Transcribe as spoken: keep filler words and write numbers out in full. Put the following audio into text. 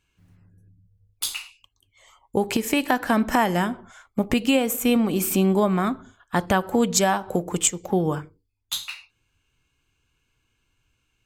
Ukifika Kampala, mpigie simu Isingoma, atakuja kukuchukua.